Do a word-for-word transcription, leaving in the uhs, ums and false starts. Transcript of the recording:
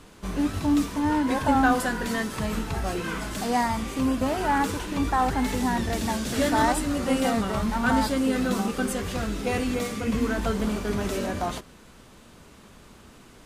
eight point five. fifteen thousand three hundred ninety-five. Ayan, si Midea, fifteen thousand three hundred ninety-five. Yan naman si Midea, ma'am. Ano siya niya, no? Conception. Carrier, Bandura, Taldonator, Midea, Tosh.